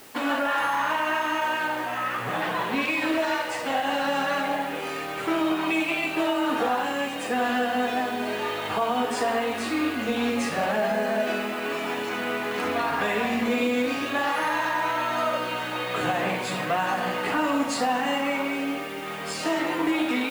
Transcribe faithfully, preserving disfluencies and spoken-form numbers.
ฉันดี